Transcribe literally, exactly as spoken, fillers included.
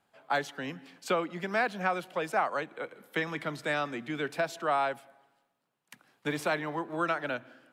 ice cream. So you can imagine how this plays out, right? A family comes down, they do their test drive. They decide, you know, we're, we're not gonna